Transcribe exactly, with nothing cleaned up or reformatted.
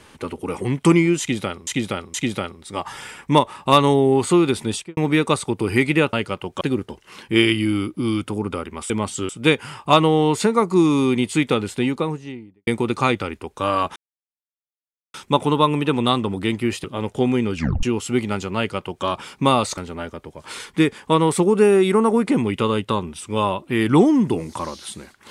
だとこれ本当に有識事態の識事態の識事態なんですが、まああのそういうですね、主権を脅かすことを平気ではないかとかってくるというところであります。で、あの尖閣についてはですね、夕刊フジ原稿で書いたりとか、まあ、この番組でも何度も言及してあの公務員の受注をすべきなんじゃないかとか、まあすかんじゃないかとかで、あのそこでいろんなご意見もいただいたんですが、えー、ロンドンからですね、